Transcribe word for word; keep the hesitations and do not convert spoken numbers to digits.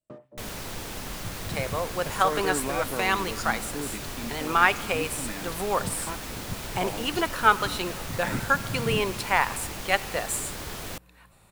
table with helping us through a family crisis, and in my case, divorce, and even accomplishing the Herculean task, get this,